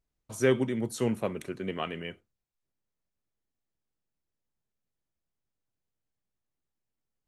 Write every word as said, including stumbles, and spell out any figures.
sehr gut Emotionen vermittelt in dem Anime.